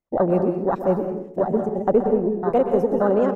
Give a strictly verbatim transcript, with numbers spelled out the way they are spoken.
واولادي واحفادي وقابلت قابلت كله وكانت زوجتي الاولانيه